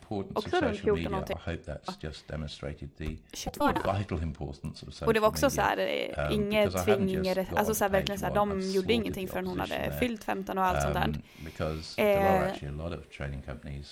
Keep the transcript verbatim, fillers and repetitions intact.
importance of social media. Någonting. I hope that's just demonstrated the vital importance of social media. Och det var också så här, um, inget tving, inget, alltså så här, verkligen så här, de gjorde ingenting förrän hon hade fyllt femton och allt um, sånt där. Because there are actually a lot of training companies